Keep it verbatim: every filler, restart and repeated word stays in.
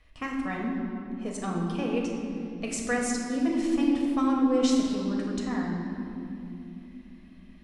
Catherine, his own Kate, expressed even a faint fond wish that he would return.